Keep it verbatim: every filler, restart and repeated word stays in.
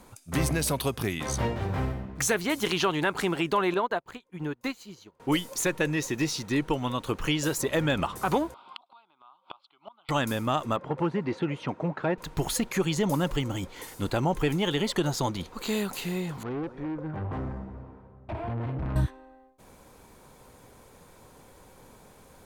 Business Entreprise. Xavier, dirigeant d'une imprimerie dans les Landes, a pris une décision. Oui, cette année c'est décidé pour mon entreprise, c'est M M A. Ah bon ? Pourquoi M M A ? Parce que mon agent M M A m'a proposé des solutions concrètes pour sécuriser mon imprimerie, notamment prévenir les risques d'incendie. Ok, ok. Envoyez pub.